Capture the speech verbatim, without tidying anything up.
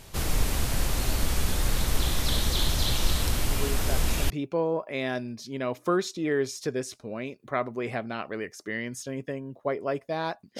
People and, you know, first years to this point probably have not really experienced anything quite like that.